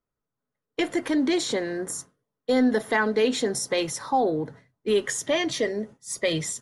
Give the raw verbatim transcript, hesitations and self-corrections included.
If the conditions in the foundation space hold, the expansion space